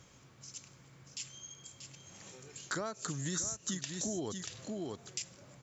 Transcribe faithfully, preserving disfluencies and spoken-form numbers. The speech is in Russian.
как ввести код